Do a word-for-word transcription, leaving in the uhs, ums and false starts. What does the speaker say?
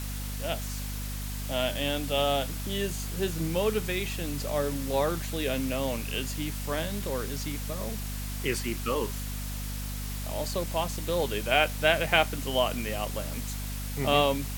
Yes. Uh, and uh, his, his motivations are largely unknown. Is he friend or is he foe? Is he both? Also a possibility. That, that happens a lot in the Outlands. Mm-hmm. Um,